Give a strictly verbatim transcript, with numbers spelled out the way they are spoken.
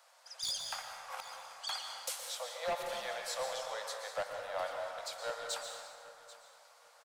So year after year, it's always great to be back on the island. It's very